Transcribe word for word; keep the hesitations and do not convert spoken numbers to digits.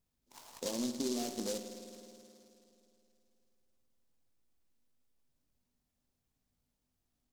وعملت ايه معاك في الاخر؟